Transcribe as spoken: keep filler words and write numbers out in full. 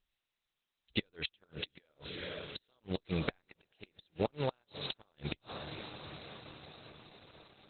The others turned to go, some looking back at the capes one last time.